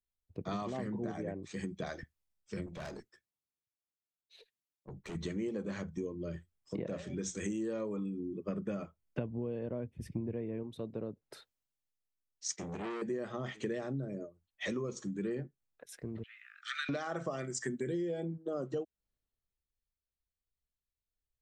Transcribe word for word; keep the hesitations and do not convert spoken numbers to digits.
اه، تطلع فهمت قروض عليك يعني. فهمت عليك فهمت عليك. اوكي، جميلة دهب دي والله، خدها في يا- الليستة هي والغردقة. طب وايه رايك في اسكندريه يوم صد رد؟ اسكندرية دي ها احكي لي عنها يا ولد. حلوة اسكندرية. اسكندريه. لا أعرف عن اسكندرية إن جو